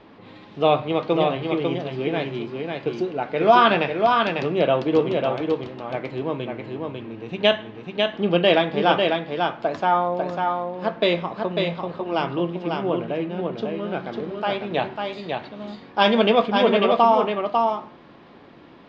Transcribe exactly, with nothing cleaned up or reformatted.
Rồi, nhưng mà công nhận nhưng mà công nhận là dưới này thì dưới này thực sự là cái loa này này, cái loa này này giống như ở đầu video mình ở đầu video mình nói là cái thứ mà mình là cái thứ mà mình mình thấy thích nhất, mình thấy thích nhất. Nhưng vấn đề là anh thấy là vấn đề là anh thấy là tại sao tại sao hát pê họ không không không làm luôn cái phím nguồn ở đây nữa, chung nó là cảm thấy tay đi nhỉ, tay đi nhỉ. À nhưng mà nếu mà phím nguồn đây mà nó to, đây mà nó to